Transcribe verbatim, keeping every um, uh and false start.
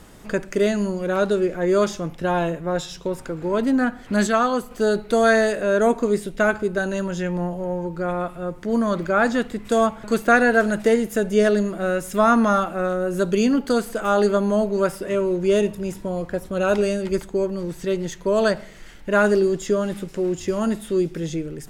Kad krenu radovi, a još vam traje vaša školska godina, nažalost, to je, rokovi su takvi da ne možemo ovoga puno odgađati to. Ko stara ravnateljica dijelim s vama zabrinutost, ali vam mogu vas evo uvjeriti, mi smo kad smo radili energetsku obnovu srednje škole, radili učionicu po učionicu i preživjeli smo.